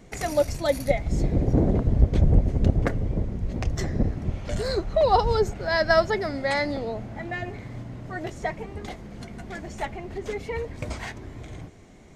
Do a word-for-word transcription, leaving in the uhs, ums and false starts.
It looks like this. What was that? That was like a manual. And then for the second, for the second position,